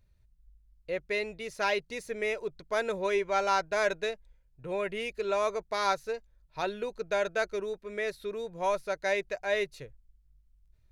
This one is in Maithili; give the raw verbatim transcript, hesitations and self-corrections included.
एपेण्डिसाइटिसमे उत्पन्न होइवला दर्द ढोंढ़ीक लगपास हल्लुक दर्दक रूपमे सुरुह भऽ सकैत अछि।